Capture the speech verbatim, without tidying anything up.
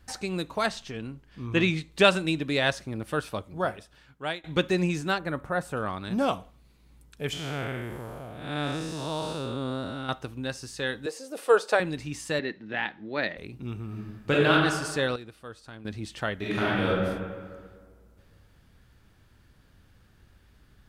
asking the question mm-hmm. that he doesn't need to be asking in the first fucking right. place. Right? But then he's not going to press her on it. No. If she, uh, not the necessary. This is the first time that he said it that way, mm-hmm. but not necessarily the first time that he's tried to kind of